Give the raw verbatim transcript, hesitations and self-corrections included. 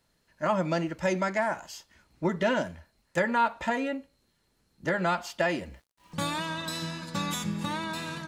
And I don't have money to pay my guys. We're done. They're not paying. They're not staying.